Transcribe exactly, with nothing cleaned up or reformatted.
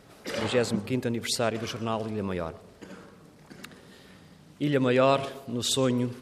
vigésimo quinto aniversário do jornal Ilha Maior. Ilha Maior, no sonho